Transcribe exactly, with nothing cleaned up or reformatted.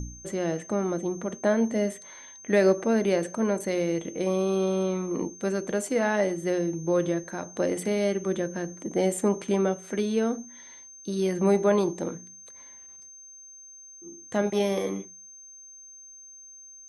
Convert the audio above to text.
ciudades como más importantes. Luego podrías conocer em, pues otras ciudades de Boyacá. Puede ser, Boyacá es un clima frío y es muy bonito. También.